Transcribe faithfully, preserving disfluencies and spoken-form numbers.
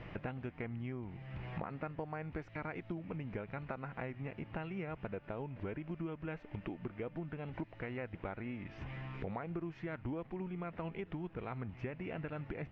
datang ke Camp Nou. Mantan pemain Pescara itu meninggalkan tanah airnya Italia pada tahun dua ribu dua belas untuk bergabung dengan klub kaya di Paris. Pemain berusia dua puluh lima tahun itu telah menjadi andalan P S